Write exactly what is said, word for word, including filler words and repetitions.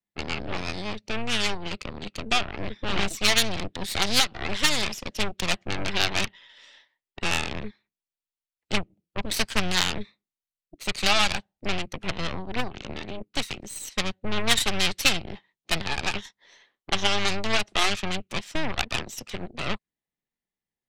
med olika, olika barn. Och man ser ingen hos alla barn heller, så jag tänker att man behöver eh, också kunna förklara att man inte behöver vara orolig när det inte finns. För att många känner ju till den här. Och har man då ett barn som inte får den, så kan det